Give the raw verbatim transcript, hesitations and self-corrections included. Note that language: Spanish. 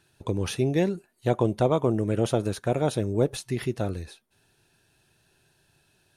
Como single, ya contaba con numerosas descargas en webs digitales.